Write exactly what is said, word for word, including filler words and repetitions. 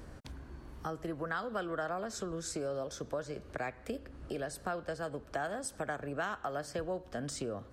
El tribunal valorarà la solució del supòsit pràctic i les pautes adoptades per arribar a la seua obtenció.